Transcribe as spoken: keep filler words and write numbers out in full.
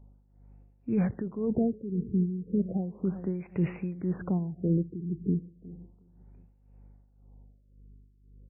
You have to go back to the previous types of stage to see this kind of volatility.